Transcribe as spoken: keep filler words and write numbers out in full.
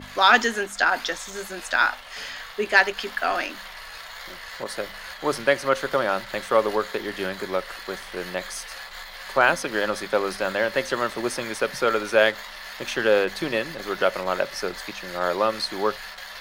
Law doesn't stop. Justice doesn't stop. We got to keep going. Well said. Listen, thanks so much for coming on. Thanks for all the work that you're doing. Good luck with the next class of your N O C Fellows down there. And thanks everyone for listening to this episode of The Zag. Make sure to tune in as we're dropping a lot of episodes featuring our alums who work